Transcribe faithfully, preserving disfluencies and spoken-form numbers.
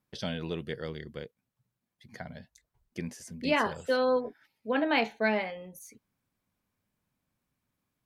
touched on it a little bit earlier, but you can kind of get into some details. Yeah, so one of my friends,